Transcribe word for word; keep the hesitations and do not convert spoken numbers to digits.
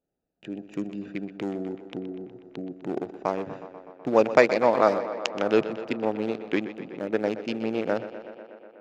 June June give him two two two two oh five. Two one five cannot lah. Another fifteen more minute, twenty another nineteen minute ah.